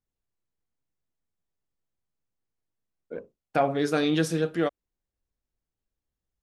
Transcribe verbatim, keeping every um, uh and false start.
Talvez na Índia seja pior.